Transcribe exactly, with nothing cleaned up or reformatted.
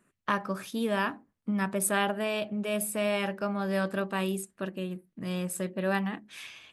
acogida, a pesar de, de ser como de otro país, porque eh, soy peruana.